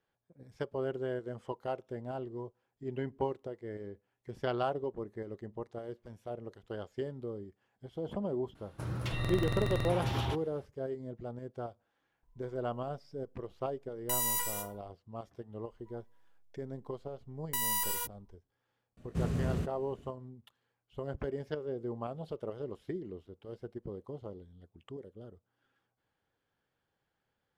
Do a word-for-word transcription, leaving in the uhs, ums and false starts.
ese poder de, de enfocarte en algo y no importa que, que sea largo porque lo que importa es pensar en lo que estoy haciendo y eso, eso me gusta. Sí, yo creo que todas las culturas que hay en el planeta, desde la más eh, prosaica, digamos, a las más tecnológicas, tienen cosas muy, muy interesantes. Porque al fin y al cabo son, son experiencias de, de humanos a través de los siglos, de todo ese tipo de cosas en la cultura, claro.